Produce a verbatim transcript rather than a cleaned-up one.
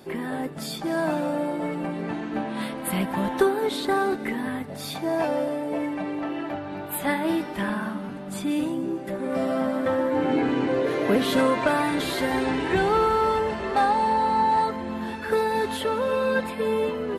个秋，再过多少个秋，才到尽头。回首半生如梦，何处停